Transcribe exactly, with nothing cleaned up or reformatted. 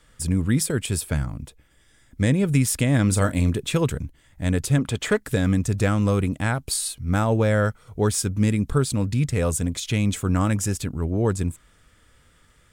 New research has found many of these scams are aimed at children and attempt to trick them into downloading apps, malware, or submitting personal details in exchange for non-existent rewards. And